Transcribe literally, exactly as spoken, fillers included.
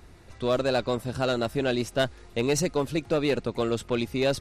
actuar de la concejala nacionalista en ese conflicto abierto con los policías